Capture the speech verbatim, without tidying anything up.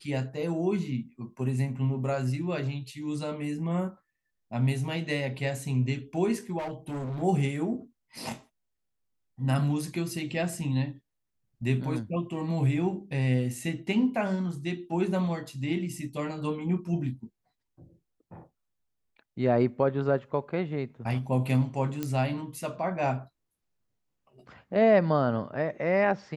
que até hoje, por exemplo, no Brasil, a gente usa a mesma, a mesma ideia, que é assim, depois que o autor morreu, na música eu sei que é assim, né? Depois que Hum. o autor morreu, é, setenta anos depois da morte dele, se torna domínio público. E aí pode usar de qualquer jeito. Aí qualquer um pode usar e não precisa pagar. É, mano, é, é assim.